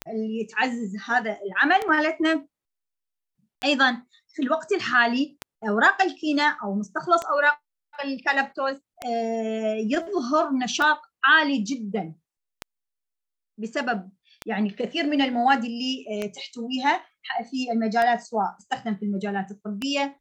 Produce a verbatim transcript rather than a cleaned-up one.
اللي تعزز هذا العمل مالتنا. أيضا في الوقت الحالي أوراق الكينا أو مستخلص أوراق الكالبتوز يظهر نشاط عالي جدا بسبب يعني الكثير من المواد اللي تحتويها في المجالات، سواء استخدم في المجالات الطبية